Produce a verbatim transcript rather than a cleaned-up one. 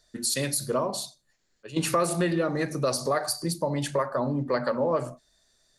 oitocentos graus. A gente faz o esmerilhamento das placas, principalmente placa um e placa nove,